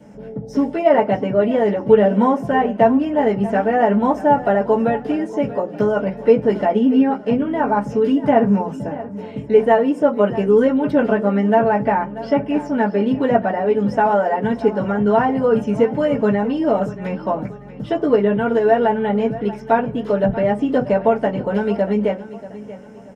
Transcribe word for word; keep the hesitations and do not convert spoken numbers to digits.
Supera la categoría de locura hermosa y también la de bizarreada hermosa para convertirse, con todo respeto y cariño, en una basurita hermosa. Les aviso porque dudé mucho en recomendarla acá, ya que es una película para ver un sábado a la noche tomando algo y si se puede con amigos, mejor. Yo tuve el honor de verla en una Netflix Party con los pedacitos que aportan económicamente a